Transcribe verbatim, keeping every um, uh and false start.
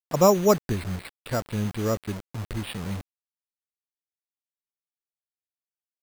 About what business? The captain interrupted impatiently.